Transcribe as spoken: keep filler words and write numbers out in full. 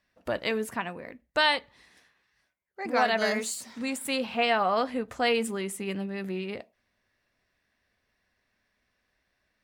But it was kind of weird. But regardless, whatever. Lucy Hale, who plays Lucy in the movie,